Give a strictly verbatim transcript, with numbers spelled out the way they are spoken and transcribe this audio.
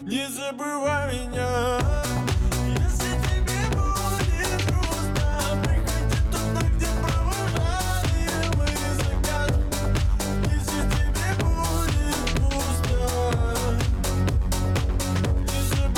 Не забывай меня. Если тебе будет грустно, приходи туда, где провожали мы закат. Если тебе будет пусто, не забывай.